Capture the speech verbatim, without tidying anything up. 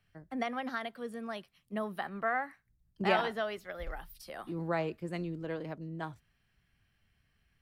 And then when Hanukkah was in like November, that yeah. was always really rough too. You're right, because then you literally have nothing.